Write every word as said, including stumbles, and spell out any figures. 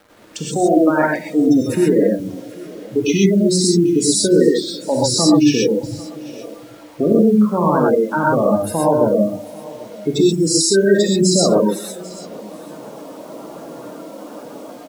to fall back into fear, but you have received the spirit of sonship. When we cry, Abba, Father, it is the Spirit Himself